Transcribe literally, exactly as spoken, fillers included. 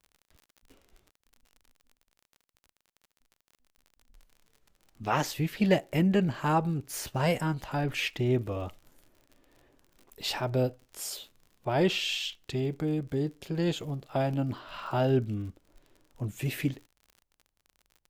Was? Wie viele Enden haben zweieinhalb Stäbe? Ich habe zwei Stäbe bildlich und einen halben. Und wie viel